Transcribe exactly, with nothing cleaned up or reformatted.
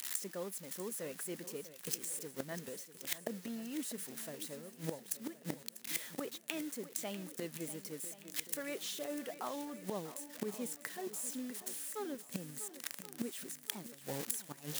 Mister Goldsmith also exhibited, it is still remembered, a beautiful photo of Walt Whitman, which entertained the visitors, for it showed old Walt with his coat sleeve full of pins, which was ever Walt's way.